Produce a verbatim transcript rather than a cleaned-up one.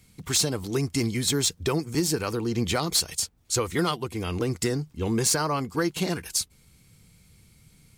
percent of LinkedIn users don't visit other leading job sites. So if you're not looking on LinkedIn, you'll miss out on great candidates